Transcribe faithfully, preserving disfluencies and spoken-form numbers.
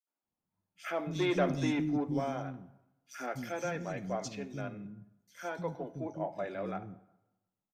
ฮัมตี้ดัมตี้พูดว่าหากข้าได้หมายความเช่นนั้นข้าก็คงพูดออกไปแล้วล่ะ